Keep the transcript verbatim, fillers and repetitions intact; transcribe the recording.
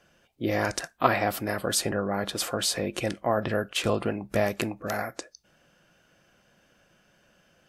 Yet I have never seen the righteous forsaken or their children begging bread.